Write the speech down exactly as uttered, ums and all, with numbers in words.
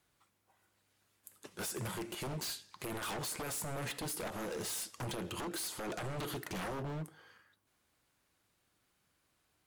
das innere Kind gerne rauslassen möchtest, aber es unterdrückst, weil andere glauben,